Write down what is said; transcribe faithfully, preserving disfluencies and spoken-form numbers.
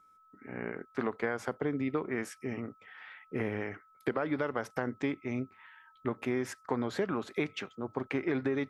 eh, de lo que has aprendido es en, eh, te va a ayudar bastante en lo que es conocer los hechos, ¿no? Porque el derecho